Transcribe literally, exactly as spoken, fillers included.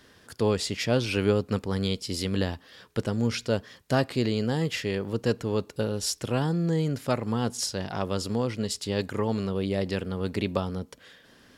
кто сейчас живет на планете Земля, потому что так или иначе вот эта вот э, странная информация о возможности огромного ядерного гриба над